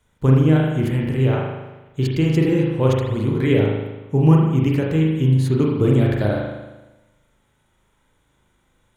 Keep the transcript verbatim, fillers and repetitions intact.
ᱯᱩᱱᱭᱟ ᱤᱵᱷᱮᱱᱴ ᱨᱮᱭᱟᱜ ᱥᱴᱮᱡ ᱨᱮ ᱦᱳᱥᱴ ᱦᱩᱭᱩᱜ ᱨᱮᱭᱟᱜ ᱩᱢᱟᱹᱱ ᱤᱫᱤ ᱠᱟᱛᱮ ᱤᱧ ᱥᱩᱞᱩᱠ ᱵᱟᱹᱧ ᱟᱴᱠᱟᱨᱟ ᱾